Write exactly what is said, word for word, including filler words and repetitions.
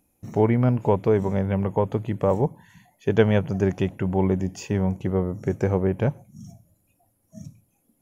পরিমাণ কত এবং এখানে আমরা কত কি পাবো সেটা আমি আপনাদেরকে একটু বলে দিচ্ছি এবং কিভাবে পেতে হবে এটা।